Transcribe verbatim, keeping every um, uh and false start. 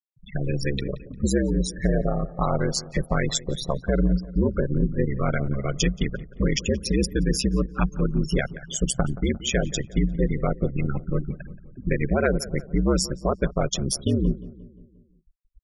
Zeus era Ares, Hephaistos sau Hermes nu permit derivarea unor adjective. O excepție este, desigur, afrodiziac, substantiv și adjectiv derivată din Afrodita. Derivarea respectivă se poate face în schimb